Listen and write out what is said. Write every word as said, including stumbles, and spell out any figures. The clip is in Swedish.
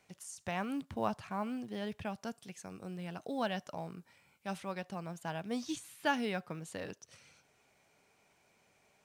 lite spänd på att han, vi har ju pratat liksom under hela året om, jag har frågat honom så här, men gissa hur jag kommer se ut.